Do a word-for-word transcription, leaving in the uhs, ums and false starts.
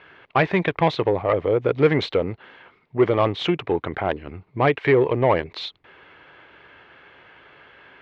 I think it possible, however, that Livingstone, with an unsuitable companion, might feel annoyance.